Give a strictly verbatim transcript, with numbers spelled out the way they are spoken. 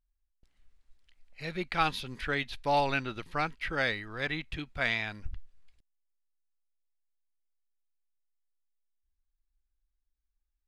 Heavy concentrates fall into the front tray, ready to pan.